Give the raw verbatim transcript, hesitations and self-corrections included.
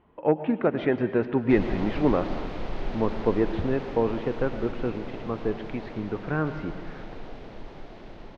O kilka tysięcy testów więcej niż u nas. Most powietrzny tworzy się też, by przerzucić maseczki z Chin do Francji.